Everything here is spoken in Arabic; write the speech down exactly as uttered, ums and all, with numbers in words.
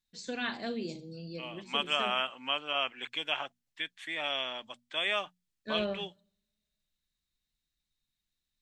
بسرعة قوي يعني، هي اه اللبس بيسود. مرة مرة قبل كده حطيت فيها بطاية اه. برضو.